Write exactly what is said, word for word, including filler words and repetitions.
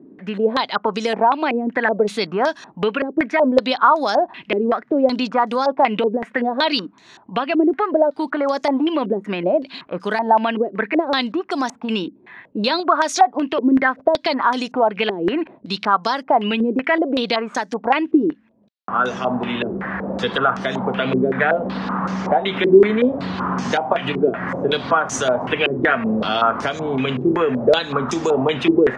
dilihat apabila ramai yang telah bersedia beberapa jam lebih awal dari waktu yang dijadualkan dua belas setengah hari. Bagaimanapun berlaku kelewatan lima belas minit, ekoran laman web berkenaan dikemas kini. Yang berhasrat untuk mendaftarkan ahli keluarga lain dikabarkan menyediakan lebih dari satu peranti. Alhamdulillah, setelah kali pertama gagal, kali kedua ini dapat juga. Selepas uh, setengah jam uh, kami mencuba dan mencuba mencuba